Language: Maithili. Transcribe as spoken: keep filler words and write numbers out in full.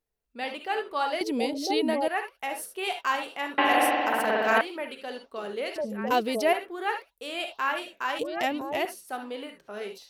मेडिकल कॉलेजमे श्रीनगरक एस के आई एम एस आ सरकारी मेडिकल कॉलेज आ विजयपुरक ए आई आई एम एस सम्मिलित अछि।